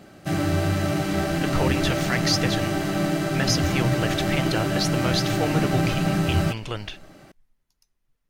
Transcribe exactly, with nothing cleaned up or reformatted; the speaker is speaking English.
According to Frank Stetton, Massafield left Penda as the most formidable king in England.